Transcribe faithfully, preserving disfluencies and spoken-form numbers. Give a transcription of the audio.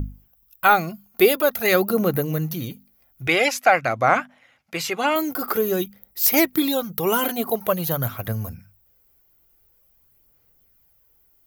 आं बे बाथ्रायाव गोमोदोंमोन दि बे स्टार्टआपआ बेसेबां गोख्रैयै से बिलियन डलारनि कम्पानि जानो हादोंमोन।